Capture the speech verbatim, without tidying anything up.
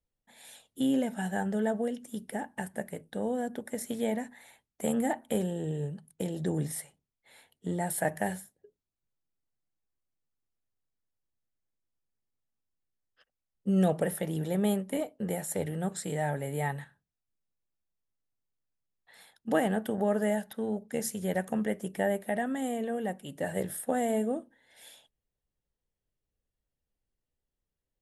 y le vas dando la vueltica hasta que toda tu quesillera tenga el, el dulce. La sacas. No, preferiblemente de acero inoxidable, Diana. Bueno, tú bordeas tu quesillera completica de caramelo, la quitas del fuego.